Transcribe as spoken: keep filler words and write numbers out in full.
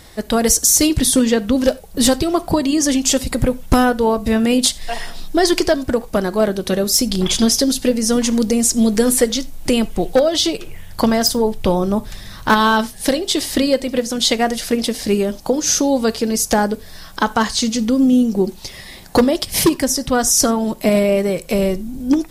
Sempre surge a dúvida, já tem uma coriza, a gente já fica preocupado, obviamente. Mas o que está me preocupando agora, doutora, é o seguinte: nós temos previsão de mudança, mudança de tempo. Hoje começa o outono, a frente fria tem previsão de chegada de frente fria, com chuva aqui no estado a partir de domingo. Como é que fica a situação é, é, num